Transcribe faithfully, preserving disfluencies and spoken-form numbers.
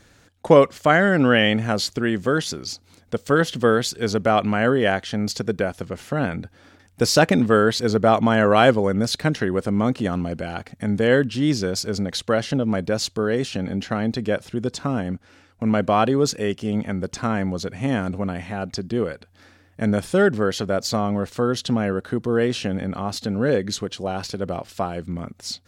Quote, Fire and Rain has three verses. The first verse is about my reactions to the death of a friend. The second verse is about my arrival in this country with a monkey on my back, and there Jesus is an expression of my desperation in trying to get through the time when my body was aching and the time was at hand when I had to do it. And the third verse of that song refers to my recuperation in Austin Riggs, which lasted about five months.